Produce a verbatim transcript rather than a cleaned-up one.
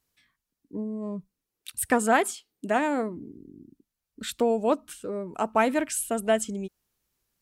сказать, да, что вот Apiverx с создателями